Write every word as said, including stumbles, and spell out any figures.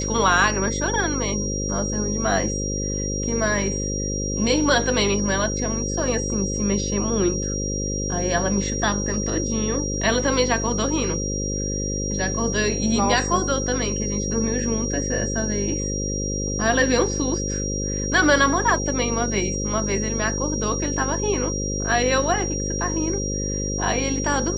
com lágrimas, chorando mesmo. Nossa, é ruim demais. Que mais? Minha irmã também, minha irmã, ela tinha muito sonho, assim, de se mexer muito. Aí ela me chutava o tempo todinho. Ela também já acordou rindo. Já acordou e me Nossa. acordou também, que a gente dormiu junto essa, essa vez. Aí eu levei um susto. Não, meu namorado também uma vez. Uma vez ele me acordou que ele tava rindo. Aí eu, ué, o que que você tá rindo? Aí ele tava